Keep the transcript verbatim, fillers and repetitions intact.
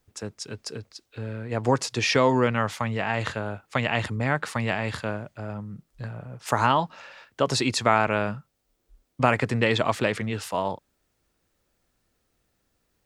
Het, het, het, uh, ja, word de showrunner van je eigen, van je eigen merk, van je eigen um, uh, verhaal. Dat is iets waar, uh, waar ik het in deze aflevering in ieder geval